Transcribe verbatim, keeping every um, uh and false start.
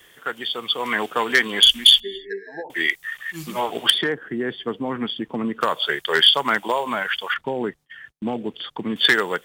Дистанционное управление в смысле лобби, но у всех есть возможности коммуникации. То есть самое главное, что школы могут коммуницировать